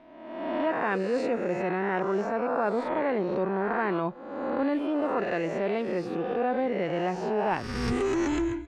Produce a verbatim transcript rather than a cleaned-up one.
AMLO se ofrecerán árboles adecuados para el entorno urbano con el fin de fortalecer la infraestructura verde de la ciudad.